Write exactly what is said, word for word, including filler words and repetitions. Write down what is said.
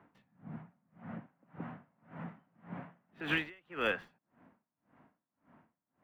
This is ridiculous.